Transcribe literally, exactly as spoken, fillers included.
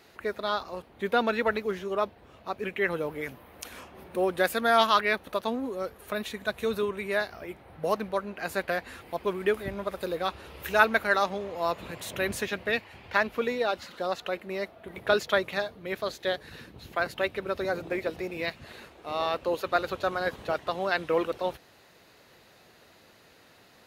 कितना जितना मर्जी पढ़ने की कोशिश करो आप आप इरिटेट हो जाओगे। तो जैसे मैं आगे बताता हूँ फ्रेंच सीखना क्यों ज़रूरी है, एक बहुत इंपॉर्टेंट एसेट है, आपको वीडियो के एंड में पता चलेगा। फिलहाल मैं खड़ा हूँ ट्रेन स्टेशन पे। थैंकफुली आज ज़्यादा स्ट्राइक नहीं है क्योंकि कल स्ट्राइक है, मई फर्स्ट है। स्ट्राइक के बिना तो यहाँ ज़िंदगी चलती नहीं है। आ, तो उससे पहले सोचा मैंने जाता हूँ एनरोल करता हूँ।